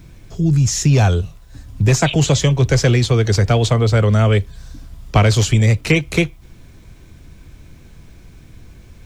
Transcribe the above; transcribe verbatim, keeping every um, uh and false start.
judicial de esa acusación que usted se le hizo de que se estaba usando esa aeronave para esos fines? ¿Qué, qué